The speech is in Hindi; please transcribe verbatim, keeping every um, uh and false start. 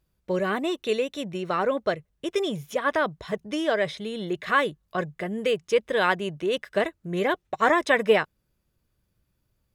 पुराने किले की दीवारों पर इतनी ज़्यादा भद्दी और अश्लील लिखाई और गंदे चित्र आदि देखकर मेरा पारा चढ़ गया।